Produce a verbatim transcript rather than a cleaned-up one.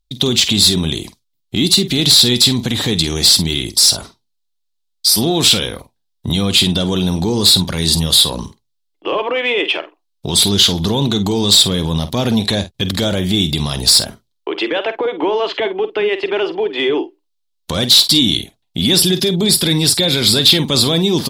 точки земли. И теперь с этим приходилось смириться. «Слушаю», – не очень довольным голосом произнес он. «Добрый вечер», – услышал Дронго голос своего напарника Эдгара Вейдеманиса. «У тебя такой голос, как будто я тебя разбудил». «Почти. Если ты быстро не скажешь, зачем позвонил,